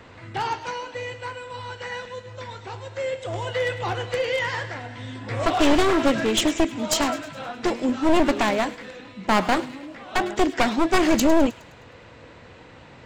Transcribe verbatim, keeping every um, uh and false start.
फकीरा उन दरवेशों से पूछा तो उन्होंने बताया, बाबा अब दरगाहों पर हजूम